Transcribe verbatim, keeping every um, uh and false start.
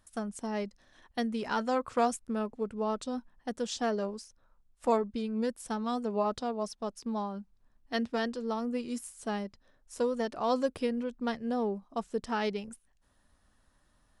side, and the other crossed Mirkwood Water at the shallows, for being midsummer the water was but small, and went along the east side, so that all the kindred might know of the tidings.